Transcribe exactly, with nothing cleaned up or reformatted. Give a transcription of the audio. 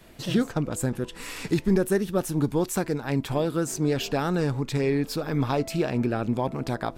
Cucumber-Sandwich. Ich bin tatsächlich mal zum Geburtstag in ein teures Mehr-Sterne-Hotel zu einem High Tea eingeladen worden und da gab